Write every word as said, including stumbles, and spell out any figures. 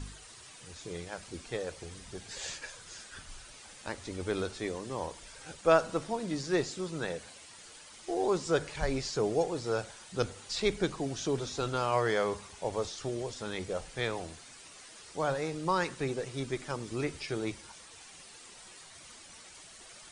So you have to be careful with acting ability or not. But the point is this, wasn't it? What was the case, or what was the, the typical sort of scenario of a Schwarzenegger film? Well, it might be that he becomes literally